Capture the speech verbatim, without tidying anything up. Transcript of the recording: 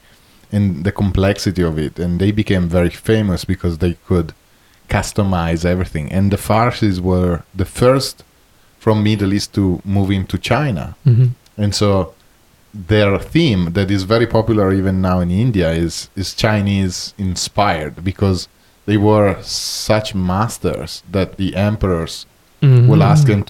and the complexity of it. And they became very famous because they could customize everything. And the Farsis were the first from Middle East to move into China. Mm-hmm. And so their theme that is very popular even now in India is, is Chinese inspired, because they were such masters that the emperors mm-hmm. will ask them